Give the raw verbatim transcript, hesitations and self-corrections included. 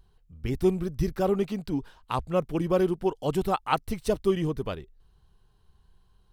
বেতন বৃদ্ধির কারণে কিন্তু আপনার পরিবারের উপর অযথা আর্থিক চাপ তৈরি হতে পারে।